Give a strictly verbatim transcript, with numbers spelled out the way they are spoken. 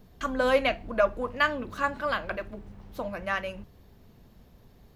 ทำเลยเนี่ยเดี๋ยวกูนั่งอยู่ข้างข้างหลังกันเดี๋ยวกูส่งสัญญาณเอง